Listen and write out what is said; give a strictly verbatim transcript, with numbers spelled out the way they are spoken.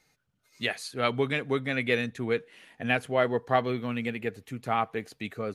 Yes, uh, we're gonna we're gonna get into it, and that's why we're probably going to get to get the two topics, because